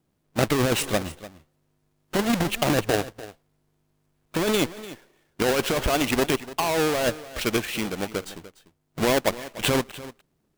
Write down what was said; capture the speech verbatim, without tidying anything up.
na druhé straně. To není buď a nebo. To není, jo, je třeba chránit životy, ale především demokracii. Naopak, třeba